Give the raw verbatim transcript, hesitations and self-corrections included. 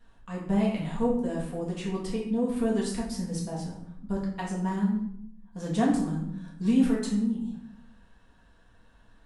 I beg and hope, therefore, that you will take no further steps in this matter, but as a man, as a gentleman, leave her to me.